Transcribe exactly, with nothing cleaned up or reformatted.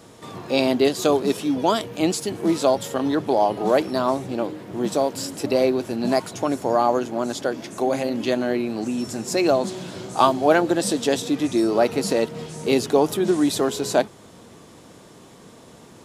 And so if you want instant results from your blog right now, you know, results today within the next twenty-four hours, want to start to go ahead and generating leads and sales, um, what I'm going to suggest you to do, like I said, is go through the resources section.